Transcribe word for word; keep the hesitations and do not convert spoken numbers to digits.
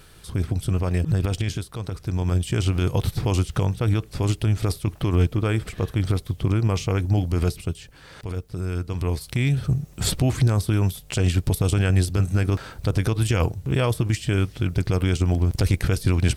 swoje funkcjonowanie. Najważniejszy jest kontakt w tym momencie, żeby odtworzyć kontakt i odtworzyć tę infrastrukturę. I tutaj w przypadku infrastruktury marszałek mógłby wesprzeć powiat dąbrowski, współfinansując część wyposażenia niezbędnego dla tego oddziału. Ja osobiście deklaruję, że mógłbym w takiej kwestii również